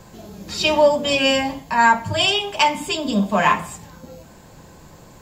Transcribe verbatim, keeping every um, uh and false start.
She will be uh, playing and singing for us.